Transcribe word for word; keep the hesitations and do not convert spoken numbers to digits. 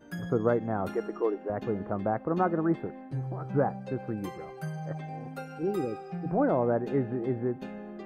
I said right now, get the quote exactly and come back, but I'm not going to research. What's that? Just for you, bro. Anyway, the point of all that is, is it